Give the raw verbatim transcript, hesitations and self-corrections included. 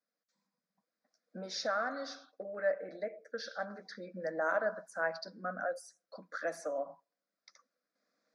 Mechanisch oder elektrisch angetriebene Lader bezeichnet man als Kompressor.